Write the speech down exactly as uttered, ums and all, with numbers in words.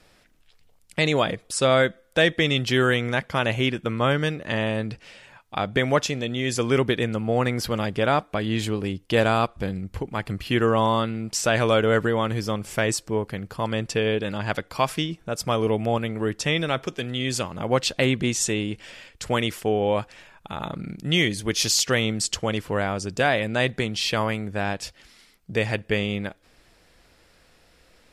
Anyway, so they've been enduring that kind of heat at the moment, and I've been watching the news a little bit in the mornings when I get up. I usually get up and put my computer on, say hello to everyone who's on Facebook and commented, and I have a coffee. That's my little morning routine, and I put the news on. I watch A B C twenty-four um, News, which just streams twenty-four hours a day, and they'd been showing that there had been